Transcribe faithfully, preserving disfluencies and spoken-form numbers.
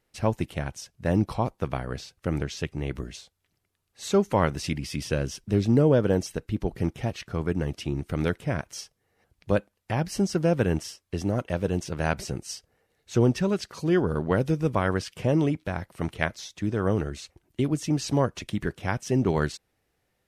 Healthy cats then caught the virus from their sick neighbors. So far, the C D C says, there's no evidence that people can catch COVID nineteen from their cats. But absence of evidence is not evidence of absence. So until it's clearer whether the virus can leap back from cats to their owners, it would seem smart to keep your cats indoors